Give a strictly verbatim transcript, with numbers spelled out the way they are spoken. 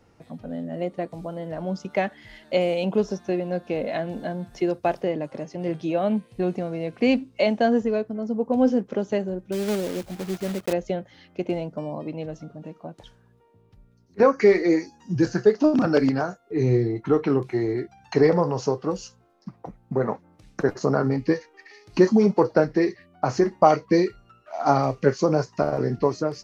componen la letra, componen la música, eh, incluso estoy viendo que han, han sido parte de la creación del guión del último videoclip. Entonces igual contanos un poco cómo es el proceso, el proceso de, de composición, de creación que tienen como Vinilo cincuenta y cuatro. Creo que eh, desde Efecto Mandarina, eh, creo que lo que creemos nosotros, bueno, personalmente, que es muy importante hacer parte a personas talentosas